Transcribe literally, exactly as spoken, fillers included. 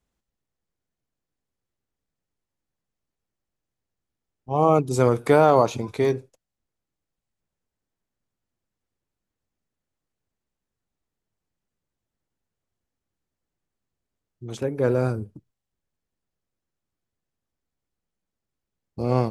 اه انت زملكاوي عشان كده. بشجع الاهلي. اه